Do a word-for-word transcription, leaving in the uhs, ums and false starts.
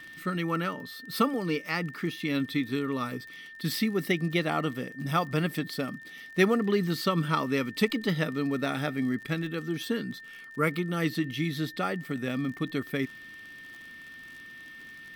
for anyone else. Some only add Christianity to their lives to see what they can get out of it and how it benefits them. They want to believe that somehow they have a ticket to heaven without having repented of their sins, recognize that Jesus died for them, and put their faith